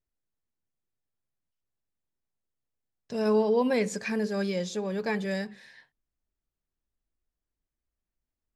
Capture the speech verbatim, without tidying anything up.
对，我我每次看的时候也是，我就感觉